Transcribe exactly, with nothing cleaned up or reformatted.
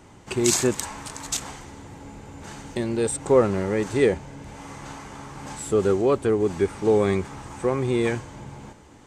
located in this corner right here. So the water would be flowing from here